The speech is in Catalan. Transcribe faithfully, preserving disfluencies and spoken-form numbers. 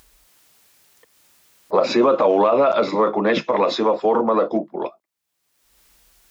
La seva teulada es reconeix per la seva forma de cúpula.